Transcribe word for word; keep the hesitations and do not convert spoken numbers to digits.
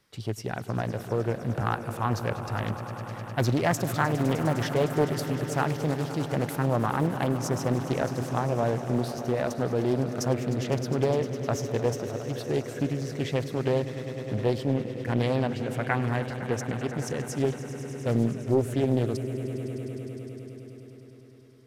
die ich jetzt hier einfach mal in der Folge ein paar Erfahrungswerte teilen. Also die erste Frage, die mir immer gestellt wird, ist, wie bezahle ich denn richtig? Damit fangen wir mal an. Eigentlich ist das ja nicht die erste Frage, weil du müsstest dir erstmal überlegen, was habe ich für ein Geschäftsmodell, was ist der beste Vertriebsweg für dieses Geschäftsmodell, mit welchen Kanälen habe ich in der Vergangenheit die besten Ergebnisse erzielt, ähm, wo fehlen mir Ressourcen.